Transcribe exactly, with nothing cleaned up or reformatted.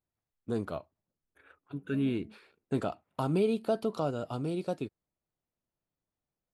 なんか、本当に、なんか、アメリカとかだ、アメリカっていう